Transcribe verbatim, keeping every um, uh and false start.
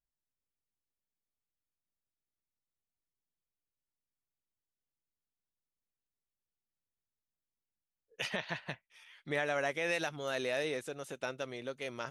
Mira, la verdad que de las modalidades y eso no sé tanto, a mí lo que más